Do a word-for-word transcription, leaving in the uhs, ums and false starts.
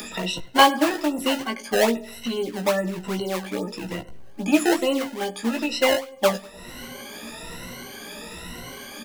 Man Rötung sieht aktuell viel über die Polynukleotide. Diese sind natürliche